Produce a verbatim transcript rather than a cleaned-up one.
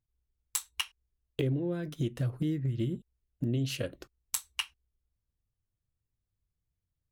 Emwe wagiyitaho ibiri n'ishatu.